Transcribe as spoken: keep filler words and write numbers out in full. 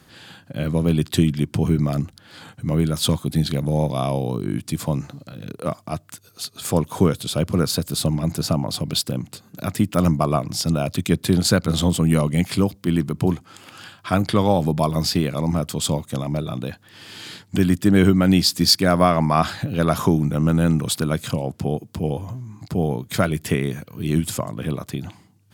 Eh, var väldigt tydlig på hur man, hur man vill att saker och ting ska vara, och utifrån eh, att folk sköter sig på det sättet som man tillsammans har bestämt. Att hitta den balansen där. Jag tycker till exempel en sån som Jürgen Klopp i Liverpool, han klarar av att balansera de här två sakerna mellan det. Det är lite mer humanistiska, varma relationer, men ändå ställa krav på, på, på kvalitet i utförande hela tiden.